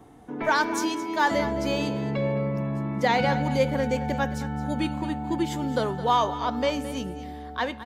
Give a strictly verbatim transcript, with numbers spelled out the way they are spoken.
প্রাচীন কালের যে জায়গাগুলো এখানে দেখতে পাচ্ছি খুবই খুবই খুবই সুন্দর। Wow, amazing. আমি